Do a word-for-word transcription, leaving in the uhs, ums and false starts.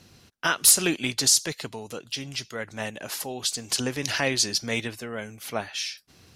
Absolutely despicable that gingerbread men are forced into living houses made of their own flesh.